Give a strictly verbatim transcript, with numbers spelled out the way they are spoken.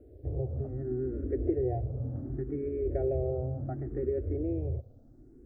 mobil kecil ya. Jadi kalau pakai stereo sini